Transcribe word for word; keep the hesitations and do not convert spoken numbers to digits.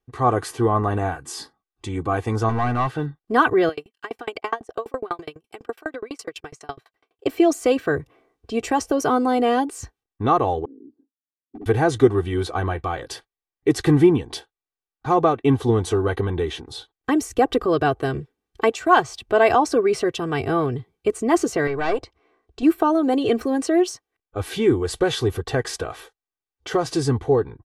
products through online ads. Do you buy things online often? Not really. I find ads overwhelming and prefer to research myself. It feels safer. Do you trust those online ads? Not always. If it has good reviews, I might buy it. It's convenient. How about influencer recommendations? I'm skeptical about them. I trust, but I also research on my own. It's necessary, right? Do you follow many influencers? A few, especially for tech stuff. Trust is important.